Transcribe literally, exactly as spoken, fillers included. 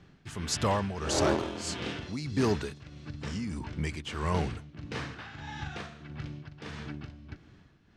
From Star Motorcycles, we build it, you make it your own.